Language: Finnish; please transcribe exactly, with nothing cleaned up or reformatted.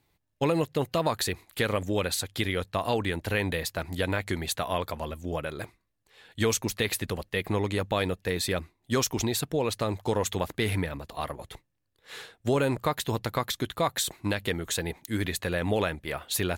Olen ottanut tavaksi kerran vuodessa kirjoittaa audion trendeistä ja näkymistä alkavalle vuodelle. Joskus tekstit ovat teknologiapainotteisia, joskus niissä puolestaan korostuvat pehmeämmät arvot. Vuoden kaksituhattakaksikymmentäkaksi näkemykseni yhdistelee molempia, sillä